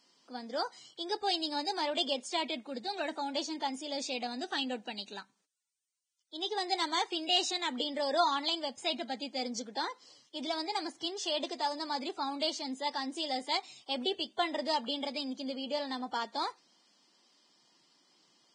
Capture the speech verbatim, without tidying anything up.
வந்துரும். இங்க போய் நீங்க வந்து மறுபடியும் கெட் ஸ்டார்டட் கொடுத்து உங்களோட ஃபவுண்டேஷன் கன்சீலர் ஷேடை வந்து ஃபைண்ட் அவுட் பண்ணிக்கலாம். இன்னைக்கு வந்து நம்ம ஃபிண்டேஷன் அப்படின்ற ஒரு ஆன்லைன் வெப்சைட்டை பத்தி தெரிஞ்சுக்கிட்டோம். இதுல வந்து நம்ம ஸ்கின் ஷேடுக்கு தகுந்த மாதிரி ஃபவுண்டேஷன்ஸ் கன்சீலர்ஸ் எப்படி பிக் பண்றது அப்படின்றத இன்னைக்கு இந்த வீடியோல நம்ம பார்த்தோம்.